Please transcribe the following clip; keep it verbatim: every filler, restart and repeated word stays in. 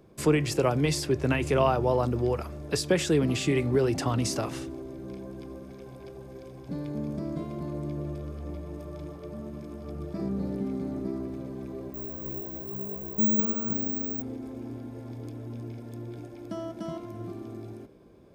Footage that I missed with the naked eye while underwater, especially when you're shooting really tiny stuff.